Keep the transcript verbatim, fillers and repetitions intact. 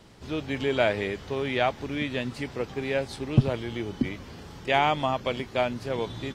जो दिलेला आहे तो यापूर्वी ज्यांची प्रक्रिया सुरू झालेली होती त्या महापालिकांच्या बाबतीत